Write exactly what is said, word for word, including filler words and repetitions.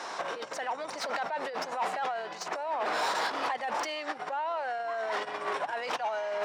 et ça leur montre qu'ils sont capables de pouvoir faire euh, du sport, adapté ou pas, euh, avec leur, euh,